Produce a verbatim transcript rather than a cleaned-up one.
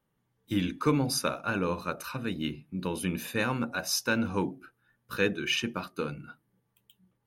Il commença alors à travailler dans une ferme à Stanhope, près de Shepparton.